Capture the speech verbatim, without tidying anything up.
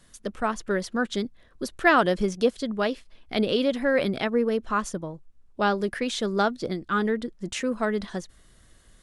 The prosperous merchant was proud of his gifted wife and aided her in every way possible, while Lucretia loved and honored the true-hearted husband.